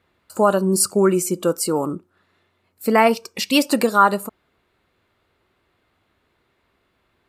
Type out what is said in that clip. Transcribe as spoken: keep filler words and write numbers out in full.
fordernden Skoli-Situation. Vielleicht stehst du gerade vor